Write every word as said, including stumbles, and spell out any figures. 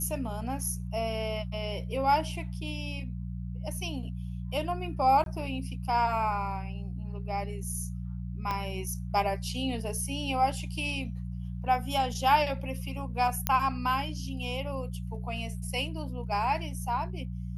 semanas. É, é, eu acho que, assim, eu não me importo em ficar em, em lugares mais baratinhos, assim. Eu acho que para viajar eu prefiro gastar mais dinheiro, tipo, conhecendo os lugares, sabe?